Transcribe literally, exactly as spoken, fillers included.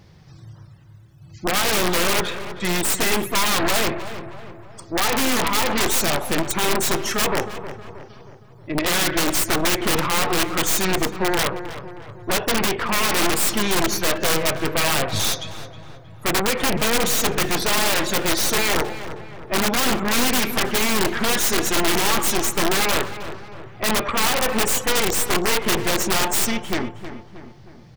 Why, O Lord, do you stand far away? Why do you hide yourself in times of trouble? In arrogance, the wicked hotly pursue the poor. Let them be caught in the schemes that they have devised. For the wicked boasts of the desires of his soul, and the one greedy for gain curses and renounces the Lord. In the pride of his face, the wicked does not seek him.